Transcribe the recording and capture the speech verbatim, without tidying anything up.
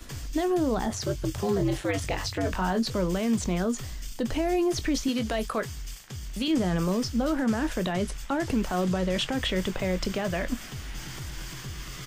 Nevertheless, with the pulmoniferous gastropods, or land snails, the pairing is preceded by court. These animals, though hermaphrodites, are compelled by their structure to pair together.